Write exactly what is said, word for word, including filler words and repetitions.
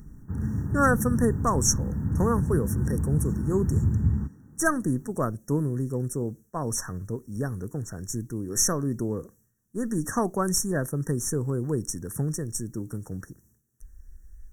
用来分配报酬，同样会有分配工作的优点。这样比不管多努力工作报偿都一样的共产制度有效率多了，也比靠关系来分配社会位置的封建制度更公平。